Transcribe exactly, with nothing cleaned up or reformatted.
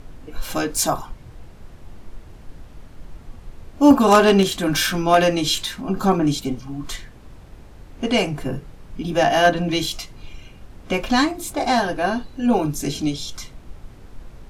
voll Zorn. O grolle nicht und schmolle nicht und komme nicht in Wut. Bedenke, lieber Erdenwicht, der kleinste Ärger lohnt sich nicht.